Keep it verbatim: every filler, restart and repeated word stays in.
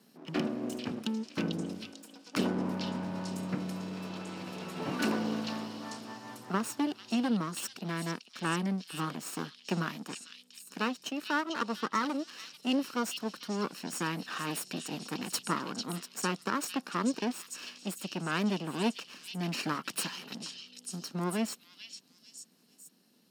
Was will Elon Musk in einer kleinen Walliser Gemeinde? Vielleicht Skifahren, aber vor allem Infrastruktur für sein Highspeed-Internet bauen. Und seit das bekannt ist, ist die Gemeinde Leuk in den Schlagzeilen. Und Moritz,